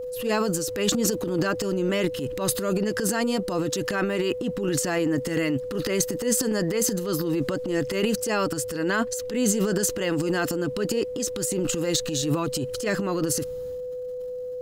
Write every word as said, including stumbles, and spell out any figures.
Стояват за спешни законодателни мерки, по-строги наказания, повече камери и полицаи на терен. Протестите са на десет възлови пътни артерии в цялата страна с призива да спрем войната на пътя и спасим човешки животи. В тях могат да се